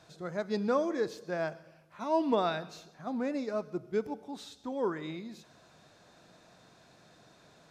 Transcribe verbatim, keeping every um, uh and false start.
Have you noticed that how much, how many of the biblical stories